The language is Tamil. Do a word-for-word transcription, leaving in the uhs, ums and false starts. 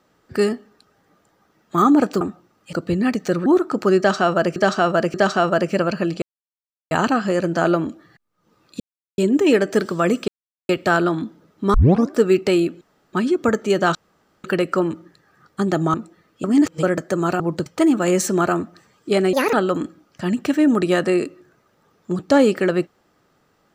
மாமரத்தும் எங்கள் பின்னாடி தெரு ஊருக்கு புதிதாக வருகிறதாக வருகிறதாக வருகிறவர்கள் யாராக இருந்தாலும் எந்த இடத்திற்கு வழி கேட்டாலும் மாமரத்து வீட்டை மையப்படுத்தியதாக கிடைக்கும். அந்த மரம் வருடத்து மரம் விட்டு இத்தனை வயசு மரம் என யாராலும் கணிக்கவே முடியாது. முத்தாயி கிழவி